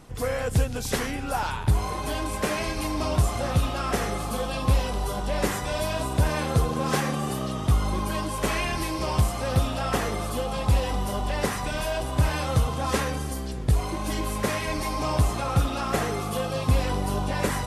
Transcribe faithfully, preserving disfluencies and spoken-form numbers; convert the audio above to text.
Prayers in the street light. Been spending most of nights living in a gangster's paradise. We've been spending most of nights living in a gangster's paradise. We keep spending most of nights living in a gangster's